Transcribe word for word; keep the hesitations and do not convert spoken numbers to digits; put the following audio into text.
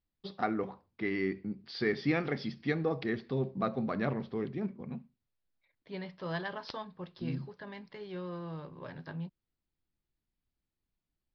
a los que se sigan resistiendo a que esto va a acompañarnos todo el tiempo, ¿no? Tienes toda la razón, porque Mm. justamente yo, bueno, también